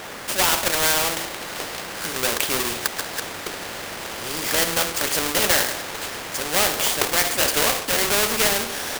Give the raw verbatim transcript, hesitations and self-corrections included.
flopping around. He's a little cutie. He's heading up for some dinner, some lunch, some breakfast. Oh, there he goes again.